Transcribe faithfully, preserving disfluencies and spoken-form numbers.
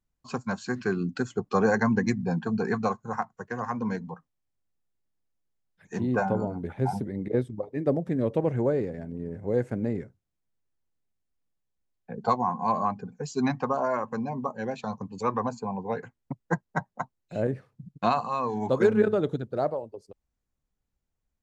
في نفسيه الطفل بطريقه جامده جدا، تفضل يفضل فاكرها فاكرها لحد ما يكبر. انت اكيد طبعا بيحس بانجاز، وبعدين ده ممكن يعتبر هوايه، يعني هوايه فنيه. طبعا اه اه انت بتحس ان انت بقى فنان بقى يا باشا. انا كنت صغير بمثل وانا صغير. ايوه. اه اه طب ايه وكان الرياضه اللي كنت بتلعبها وانت صغير؟